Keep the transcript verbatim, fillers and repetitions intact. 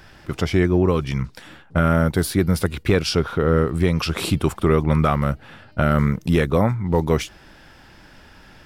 w czasie jego urodzin. To jest jeden z takich pierwszych, większych hitów, które oglądamy jego, bo gość